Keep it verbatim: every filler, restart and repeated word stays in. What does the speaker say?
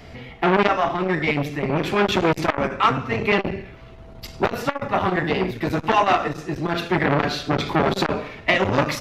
And we have a Hunger Games thing. Which one should we start with? I'm thinking, let's start with the Hunger Games, because the Fallout is, is much bigger and much, much cooler. So it looks